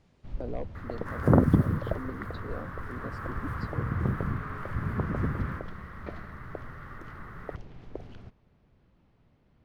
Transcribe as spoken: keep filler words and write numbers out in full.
erlaubten dem amerikanischen Militär in das Gebiet zu rücken.